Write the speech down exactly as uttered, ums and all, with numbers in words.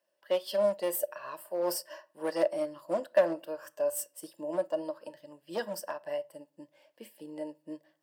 Brechung des A F Os wurde ein Rundgang durch das sich momentan noch in Renovierungsarbeiten befindenden